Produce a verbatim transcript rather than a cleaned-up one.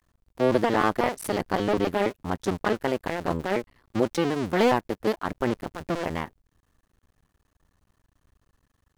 கூடுதலாக சில கல்லூரிகள் மற்றும் பல்கலைக்கழகங்கள் முற்றிலும் விளையாட்டுக்கு அர்ப்பணிக்கப்பட்டுள்ளன.